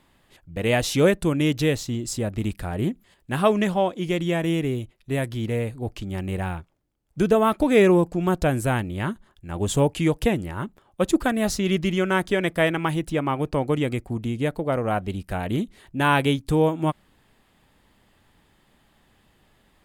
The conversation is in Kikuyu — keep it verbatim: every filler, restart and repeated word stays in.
mbere ya cioetwo nĩ njeci cia thirikari, na hau niho igeria rĩrĩ rĩagire gũkinyanĩra. Thutha wa kũgĩrwo kuma Tanzania na gũcokio Kenya, Ochuka nĩ acirithirio na akĩoneka ena mahĩtia ma gũtongoria gĩkundi gĩa kũgarũra thirikari na agĩitwo